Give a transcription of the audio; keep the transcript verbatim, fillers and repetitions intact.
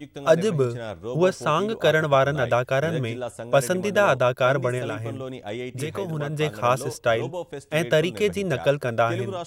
अॼु बि हूअ सांग करण वारनि अदाकारनि में पसंदीदा अदाकार बणियल आहिनि, जेको हुननि जे ख़ासि स्टाइल ऐं तरीक़े जी नक़ल कंदा आहिनि।